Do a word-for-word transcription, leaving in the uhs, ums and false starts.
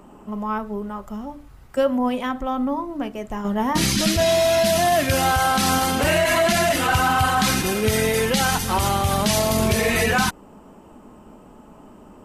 mà mọi vụ nó có cơ môi áp lo nón mày cái tàu ra mê ra mê ra mê ra